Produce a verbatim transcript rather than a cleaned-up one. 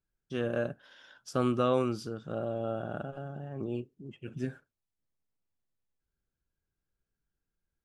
سان داونز، ف يعني مش عارف دي.